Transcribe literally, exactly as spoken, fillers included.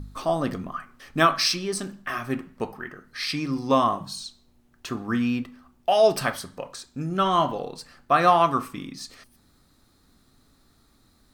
colleague of mine. Now, she is an avid book reader. She loves to read all types of books, novels, biographies.